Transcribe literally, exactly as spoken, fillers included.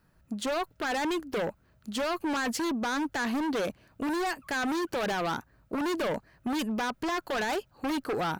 ᱡᱚᱜᱽ ᱯᱟᱨᱟᱱᱤᱠ ᱫᱚ ᱡᱚᱜᱽ ᱢᱟᱹᱡᱷᱤ ᱵᱟᱝ ᱛᱟᱦᱮᱱ ᱨᱮ ᱩᱱᱤᱭᱟᱜ ᱠᱟᱹᱢᱤᱭ ᱛᱚᱨᱟᱣᱟ᱾ ᱩᱱᱤ ᱫᱚ ᱢᱤᱫ ᱵᱟᱯᱞᱟ ᱠᱚᱲᱟᱭ ᱦᱩᱭ ᱠᱚᱜᱼᱟ᱾